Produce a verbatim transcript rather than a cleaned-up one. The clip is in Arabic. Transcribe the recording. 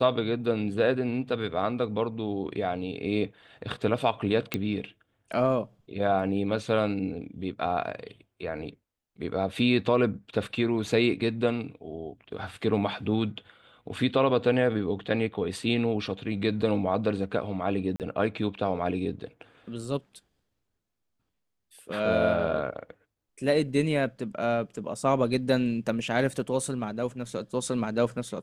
صعب جدا، زائد ان انت بيبقى عندك برضو يعني ايه، اختلاف عقليات كبير. اه. يعني مثلا بيبقى يعني بيبقى في طالب تفكيره سيء جدا وبتبقى تفكيره محدود، وفي طلبة تانية بيبقوا تانية كويسين وشاطرين جدا ومعدل ذكائهم عالي جدا، الاي كيو بتاعهم عالي جدا. بالظبط. ف فتلاقي الدنيا بتبقى بتبقى صعبة جدا، انت مش عارف تتواصل مع ده وفي نفس الوقت تتواصل مع ده وفي نفس الوقت